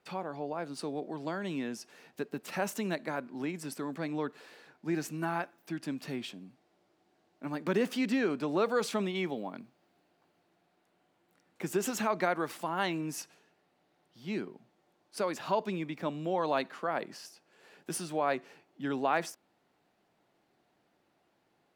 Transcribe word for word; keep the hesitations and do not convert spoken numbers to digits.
taught our whole lives. And so what we're learning is that the testing that God leads us through, we're praying, Lord, lead us not through temptation. And I'm like, but if you do, deliver us from the evil one. Because this is how God refines you. So he's helping you become more like Christ. This is why your life